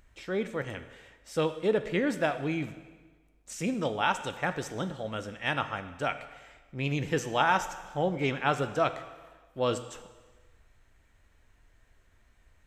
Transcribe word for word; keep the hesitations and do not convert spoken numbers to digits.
trade for him. So it appears that we've seen the last of Hampus Lindholm as an Anaheim Duck, meaning his last home game as a Duck was